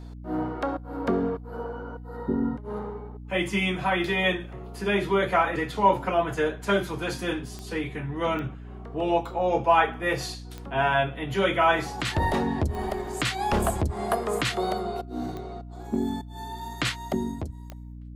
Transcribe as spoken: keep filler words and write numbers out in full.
Hey team, how you doing? Today's workout is a twelve kilometer total distance, so you can run, walk or bike this. Um, enjoy guys.